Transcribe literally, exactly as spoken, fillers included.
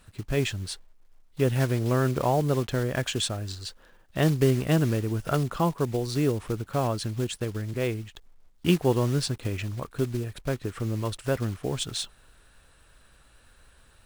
occupations, yet having learned all military exercises, and being animated with unconquerable zeal for the cause in which they were engaged, equaled on this occasion what could be expected from the most veteran forces.